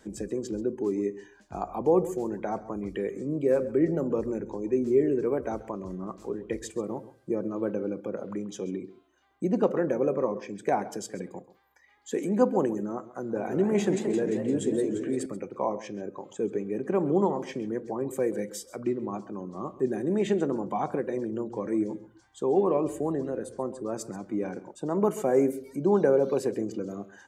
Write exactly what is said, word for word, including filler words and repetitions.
செட்டிங்ஸ்லேருந்து போய் அபவுட் ஃபோனை டேப் பண்ணிவிட்டு இங்கே பில்ட் நம்பர்னு இருக்கும், இதை ஏழு தடவை டேப் பண்ணோன்னா ஒரு டெக்ஸ்ட் வரும், யூஆர் நவ் அ டெவலப்பர் அப்படின்னு சொல்லி. இதுக்கப்புறம் டெவலப்பர் ஆப்ஷன்ஸ்க்கு ஆக்சஸ் கிடைக்கும். ஸோ இங்கே போனீங்கன்னா அந்த அனிமேஷன் ஸ்கேலை ரெடியூஸ் இல்லை இன்க்ரீஸ் பண்ணுறதுக்கு ஆப்ஷன் இருக்கும். ஸோ இப்போ இங்கே இருக்கிற மூணு ஆப்ஷனையுமே பாயிண்ட் ஃபைவ் எக்ஸ் அப்படின்னு மாற்றினோன்னா இந்த அனிமேஷன்ஸை நம்ம பார்க்குற டைம் இன்னும் குறையும். ஸோ ஓவரால் ஃபோன் இன்னும் ரெஸ்பான்சிவாக ஸ்னாப்பியாக இருக்கும். ஸோ நம்பர் ஃபைவ், இதுவும் டெவலப்பர் செட்டிங்ஸில் தான்.